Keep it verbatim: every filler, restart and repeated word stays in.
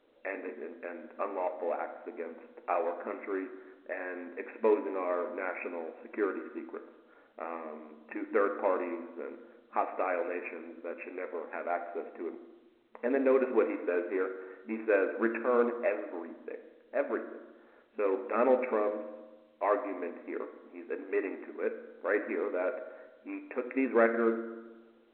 and, and, and unlawful acts against our country and exposing our national security secrets um, to third parties and hostile nations that should never have access to it. And then notice what he says here. He says, return everything, everything. So Donald Trump's argument here, he's admitting to it right here, that he took these records,